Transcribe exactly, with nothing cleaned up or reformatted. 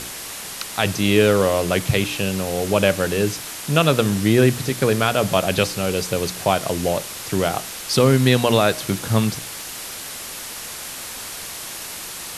idea or location or whatever it is. None of them really particularly matter, but I just noticed there was quite a lot throughout. So, Mere Modelites, we've come to